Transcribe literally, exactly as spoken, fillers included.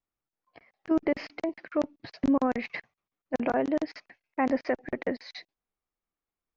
Two distinct groups emerged: the Loyalists and the Separatists.